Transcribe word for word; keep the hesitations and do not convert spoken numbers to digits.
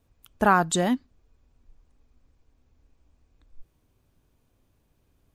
Trage.